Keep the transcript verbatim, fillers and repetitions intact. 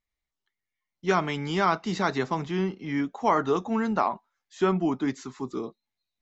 亚美尼亚地下解放军与库尔德工人党宣布对此负责。